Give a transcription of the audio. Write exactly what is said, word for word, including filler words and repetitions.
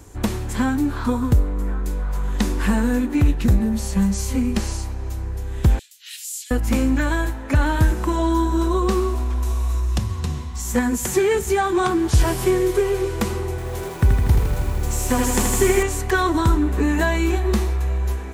Tenha her bir günüm sensiz, hasretine gark olup sensiz yalan çekildi. Sessiz kalan yüreğim